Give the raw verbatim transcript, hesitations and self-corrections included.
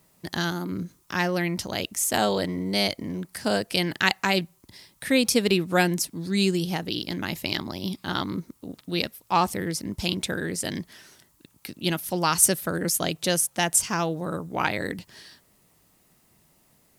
Um, I learned to like sew and knit and cook, and I, I creativity runs really heavy in my family. Um, we have authors and painters and, you know, philosophers, like just that's how we're wired.